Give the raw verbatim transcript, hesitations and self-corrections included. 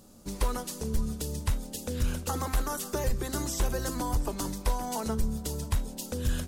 Bona. I'm a man, I stay, been I'm shoveling more for my bona.